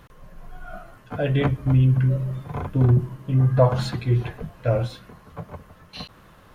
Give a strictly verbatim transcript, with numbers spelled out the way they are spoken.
I didn't mean to to intoxicate Darcy.